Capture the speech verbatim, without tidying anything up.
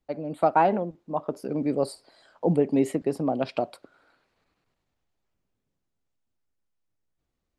eigenen Verein und mache jetzt irgendwie was Umweltmäßiges in meiner Stadt.